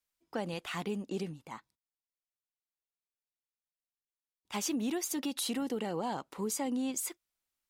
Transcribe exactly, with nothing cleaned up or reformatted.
관의 다른 이름이다. 다시 미로 속의 쥐로 돌아와 보상이 습